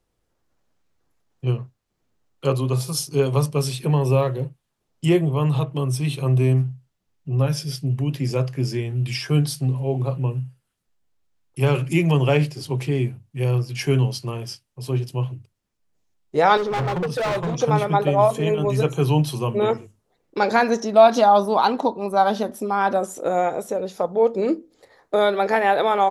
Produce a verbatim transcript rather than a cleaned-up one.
Ja. Also das ist, äh, was, was ich immer sage. Irgendwann hat man sich an dem nicesten Booty satt gesehen, die schönsten Augen hat man. Ja, irgendwann reicht es. Okay, ja, sieht schön aus, nice. Was soll ich jetzt machen? Ja, und ich meine, Dann man kommt ist es, ja dann auch kommt, gut kann immer, ich wenn mit man den draußen Fällen irgendwo dieser sitzt, Person ne? zusammenleben. Man kann sich die Leute ja auch so angucken, sage ich jetzt mal, das äh, ist ja nicht verboten. Und man kann ja halt immer noch